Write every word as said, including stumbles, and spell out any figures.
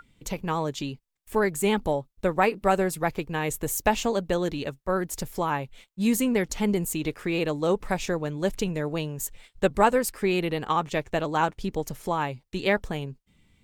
technology. For example, the Wright brothers recognized the special ability of birds to fly, using their tendency to create a low pressure when lifting their wings. The brothers created an object that allowed people to fly, the airplane.